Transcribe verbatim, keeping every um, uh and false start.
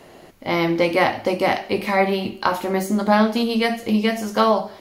Um, they get they get Icardi after missing the penalty. He gets he gets his goal.